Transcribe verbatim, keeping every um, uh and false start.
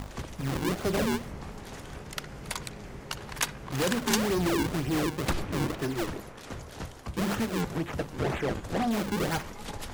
You for them? The other thing we need to hear is the independence. Instantly puts the pressure. I don't want you to have